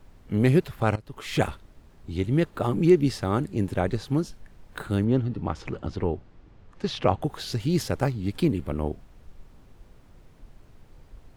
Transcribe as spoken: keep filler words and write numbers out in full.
مےٚ ہیوٚت فرحتک شہہ ییٚلہ مےٚ کامیٲبی سان اندراجس منٛز خامین ہنٛد مسلہٕ أنٛزروو تہٕ سٹاکک صحیح سطح یقینی بنوو۔